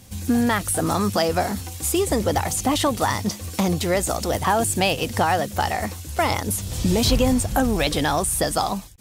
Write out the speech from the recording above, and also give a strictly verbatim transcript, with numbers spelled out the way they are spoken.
Maximum flavor, seasoned with our special blend and drizzled with house-made garlic butter. Brands, Michigan's original sizzle.